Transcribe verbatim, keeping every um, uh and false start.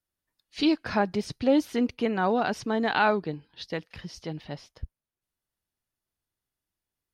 vier K Displays sind genauer als meine Augen, stellt Christian fest.